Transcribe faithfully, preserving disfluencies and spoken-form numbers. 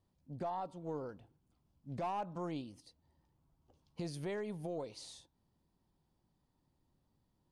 God's Word, God-breathed, His very voice,